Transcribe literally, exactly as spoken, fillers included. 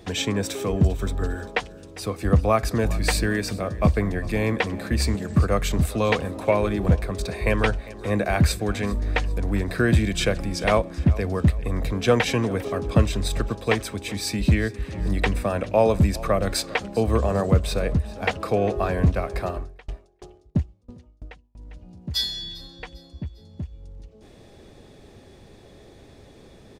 Machinist Phil Wolfersberger. So if you're a blacksmith who's serious about upping your game and increasing your production flow and quality when it comes to hammer and axe forging, then we encourage you to check these out. They work in conjunction with our punch and stripper plates, which you see here, and you can find all of these products over on our website at cole iron dot com.